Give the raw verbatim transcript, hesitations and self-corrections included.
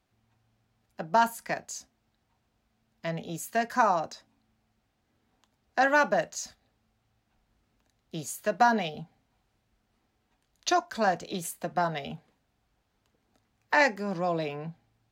A basket. An Easter card. A rabbit. Easter bunny. Chocolate Easter bunny. Egg rolling.